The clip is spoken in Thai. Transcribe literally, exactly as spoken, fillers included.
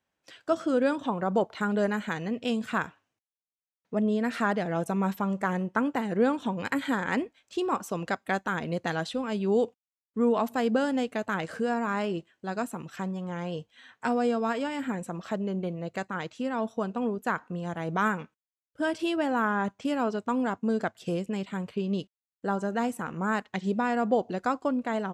ก็คือเรื่องของระบบทางเดินอาหารนั่นเองค่ะวันนี้นะคะเดี๋ยวเราจะมาฟังกันตั้งแต่เรื่องของอาหารที่เหมาะสมกับกระต่ายในแต่ละช่วงอายุ Rule of Fiber ในกระต่ายคืออะไรแล้วก็สำคัญยังไงอวัยวะย่อยอาหารสำคัญเด่นๆในกระต่ายที่เราควรต้องรู้จักมีอะไรบ้างเพื่อที่เวลาที่เราจะต้องรับมือกับเคสในทางคลินิกเราจะได้สามารถอธิบายระบบและก็กลไกเหล่า